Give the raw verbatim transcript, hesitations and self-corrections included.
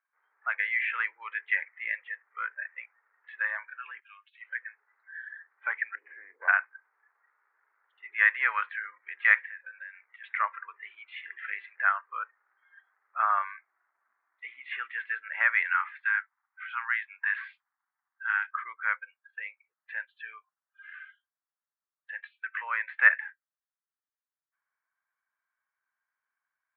Like I usually would eject the engine, but I think today I'm going to leave it on to see if I can if I can retrieve that. See, the idea was to eject it and then just drop it with the heat shield facing down, but um, the heat shield just isn't heavy enough. That for some reason this uh, crew cabin thing tends to tends to deploy instead.